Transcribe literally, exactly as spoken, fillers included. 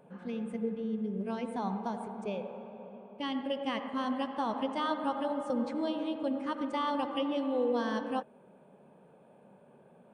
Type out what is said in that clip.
เพลงสดุดีหนึ่งร้อยสองต่อสิบเจ็ดการประกาศความรักต่อพระเจ้าเพราะพระองค์ทรงช่วยให้คนข้าพเจ้ารักพระเยโฮวาห์เพราะ